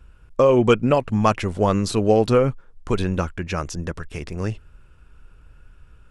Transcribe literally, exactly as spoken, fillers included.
"Oh, but not much of one, Sir Walter," put in Doctor Johnson deprecatingly.